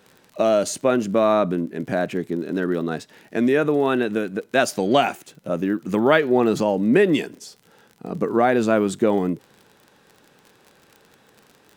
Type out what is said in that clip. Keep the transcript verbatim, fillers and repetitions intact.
Uh, SpongeBob and, and Patrick, and, and they're real nice. And the other one, the, the, that's the left. Uh, the the right one is all Minions. Uh, but right as I was going